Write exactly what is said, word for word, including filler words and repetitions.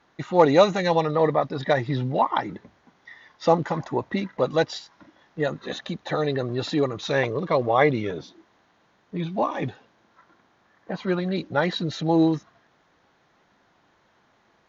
before. The other thing I want to note about this guy, he's wide. Some come to a peak, but let's, you know, just keep turning him and you'll see what I'm saying. Look how wide he is. He's wide. That's really neat. Nice and smooth.